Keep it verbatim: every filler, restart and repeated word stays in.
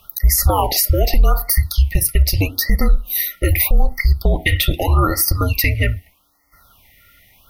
He smiled smart enough to keep his interlink hidden and fooled people into underestimating him.